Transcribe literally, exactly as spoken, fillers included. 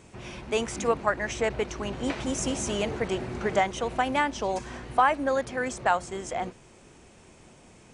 Thanks to a partnership between E P C C and Prudential Financial, five military spouses and